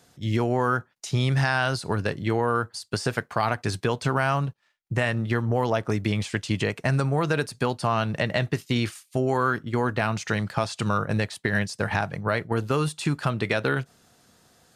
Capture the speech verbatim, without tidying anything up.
your team has or that your specific product is built around, then you're more likely being strategic. And the more that it's built on an empathy for your downstream customer and the experience they're having, right? Where those two come together,